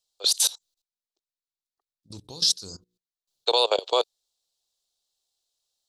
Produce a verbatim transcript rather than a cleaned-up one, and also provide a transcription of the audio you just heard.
Poste. Do poste? A bola vai ao poste?